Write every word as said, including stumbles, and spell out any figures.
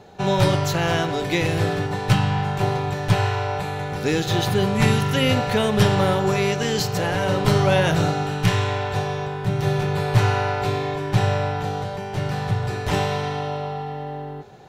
More time again. There's just a new thing coming my way this time around.